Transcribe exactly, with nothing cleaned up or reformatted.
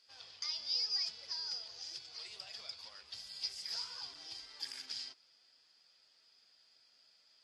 I really like corn. What do you like about corn? It's cold.